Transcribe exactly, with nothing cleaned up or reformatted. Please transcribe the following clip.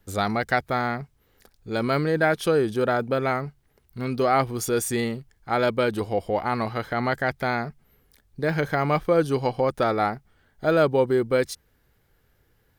Zã me katã. Le memli ɖa tsɔ yi dzodagbe la, ŋdɔ aʋu sesĩe ale be dzoxɔxɔ anɔ xexea me katã. Ɖe xexea me ƒe dzoxɔxɔ ta la, ele bɔbɔe be